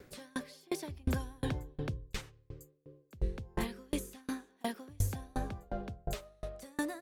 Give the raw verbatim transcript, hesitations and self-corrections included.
시작인 걸 알고 있어 알고 있어 두 눈